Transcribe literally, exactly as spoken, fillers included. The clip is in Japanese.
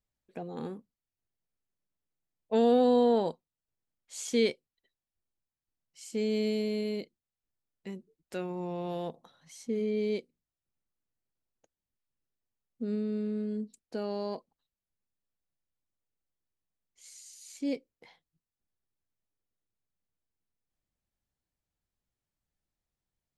かな。おお、し、し、えっと、し、うーんと、し、